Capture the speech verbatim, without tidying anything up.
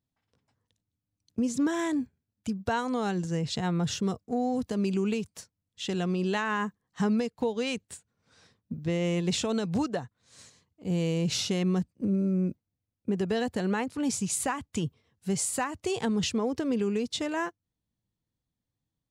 מזמן דיברנו על זה שהמשמעות המילולית של המילה המקורית בלשון הבודה, שמדברת על מיינדפולנס, היא סאטי, וסאטי, המשמעות המילולית שלה